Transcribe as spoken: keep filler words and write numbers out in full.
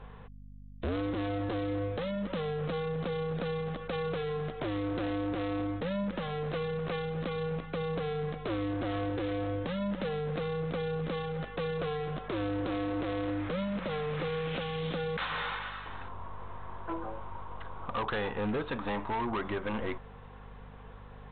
Okay, in this example, we're given a